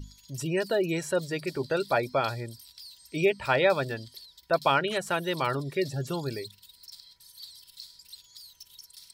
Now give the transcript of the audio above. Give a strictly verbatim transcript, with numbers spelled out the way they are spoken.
जीअं त इहे सभु जेके टुटल पाइप आहिनि, इहे ठाहिया वञनि त पाणी असांजे माण्हुनि खे झझो मिले।